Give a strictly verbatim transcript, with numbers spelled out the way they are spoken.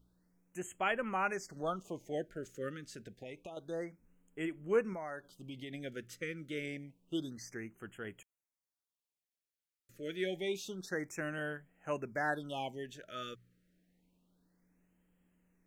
Despite a modest one for four performance at the plate that day, it would mark the beginning of a ten-game hitting streak for Trea Turner. For the ovation, Trea Turner held a batting average of